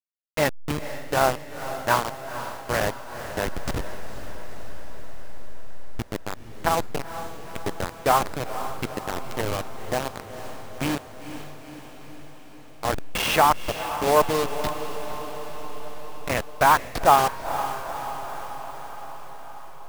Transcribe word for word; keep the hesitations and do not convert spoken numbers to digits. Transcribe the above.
and he does not spread negativity. He did not shout, he did not gossip, he did not tear up the down. We are the shock absorber and backstop